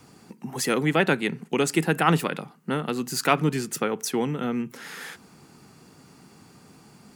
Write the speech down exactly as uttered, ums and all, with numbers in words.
muss ja irgendwie weitergehen. Oder es geht halt gar nicht weiter. Ne? Also es gab nur diese zwei Optionen. Ähm,